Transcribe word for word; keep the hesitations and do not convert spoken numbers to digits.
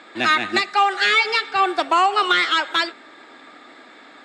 nè con ai nhá con tờ bông mà mày ở